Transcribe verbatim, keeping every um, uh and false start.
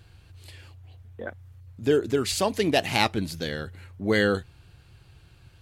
Yeah. There, there's something that happens there where